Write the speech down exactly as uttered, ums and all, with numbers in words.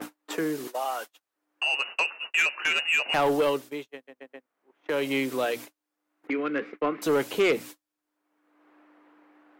too large. Our World Vision will show you, like, you want to sponsor a kid.